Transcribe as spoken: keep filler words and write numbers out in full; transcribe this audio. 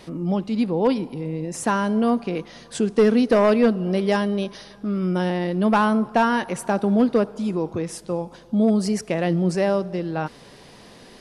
Molti di voi eh, sanno che sul territorio negli anni mh, eh, novanta è stato molto attivo questo MUSIS, che era il Museo della